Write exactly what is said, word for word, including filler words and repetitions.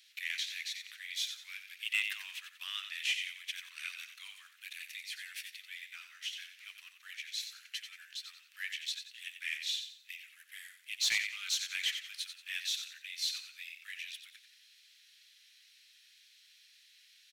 gas tax increase or what, but he did call for a bond issue, which I don't know how that'll go over, but I think three hundred fifty million dollars to help on bridges for two hundred some bridges that in advance needed repair. In Saint Louis, we've actually put some nets underneath some of the bridges because